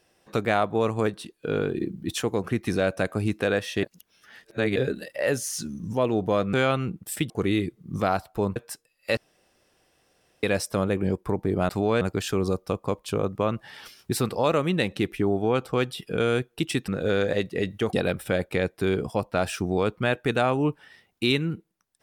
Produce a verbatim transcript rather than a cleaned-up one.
a Gábor, hogy uh, itt sokan kritizálták a hitelesség. Ez valóban olyan figyelkori vádpont, ezt éreztem a legnagyobb problémát volt a sorozattal kapcsolatban, viszont arra mindenképp jó volt, hogy uh, kicsit uh, egy, egy gyökelemfelkeltő hatású volt, mert például én